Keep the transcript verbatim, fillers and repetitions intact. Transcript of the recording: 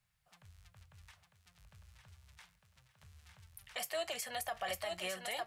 Estoy utilizando esta paleta Gilded